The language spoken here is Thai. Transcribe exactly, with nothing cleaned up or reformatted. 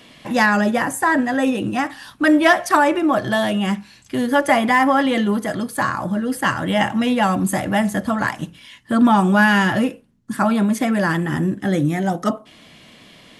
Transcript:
ยาวระยะสั้นอะไรอย่างเงี้ยมันเยอะช้อยไปหมดเลยไงคือเข้าใจได้เพราะว่าเรียนรู้จากลูกสาวเพราะลูกสาวเนี่ยไม่ยอมใส่แว่นสักเท่าไหร่เธอมองว่าเอ้ยเขายังไม่ใช่เวลานั้นอะไรเงี้ยเราก็